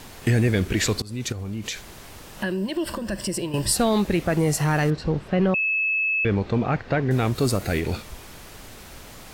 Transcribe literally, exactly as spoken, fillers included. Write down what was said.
Ja neviem, prišlo to z ničoho nič. A nebol v kontakte s iným psom, prípadne s hárajúcou fenou? Viem o tom, ak tak nám to zatajil.